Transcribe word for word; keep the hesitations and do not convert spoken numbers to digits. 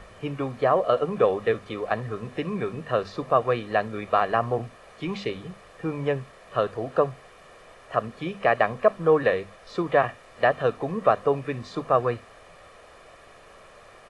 Hindu giáo ở Ấn Độ đều chịu ảnh hưởng tín ngưỡng thờ Supaway là người Bà La Môn, chiến sĩ, thương nhân, thợ thủ công. Thậm chí cả đẳng cấp nô lệ, Sudra, đã thờ cúng và tôn vinh Supaway.